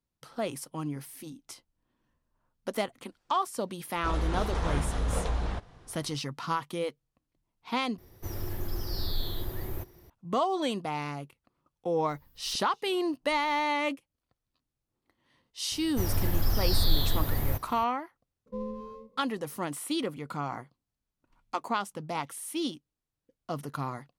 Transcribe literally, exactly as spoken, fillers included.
place on your feet, but that can also be found in other places, such as your pocket, hand, bowling bag, or shopping bag. Shoes can be placed in the trunk of your car, under the front seat of your car, across the back seat of the car,